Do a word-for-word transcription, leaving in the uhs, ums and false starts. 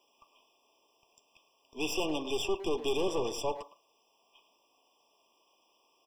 В весеннем лесу пил березовый сок.